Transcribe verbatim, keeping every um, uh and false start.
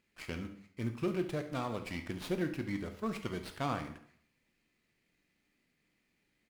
included technology considered to be the first of its kind.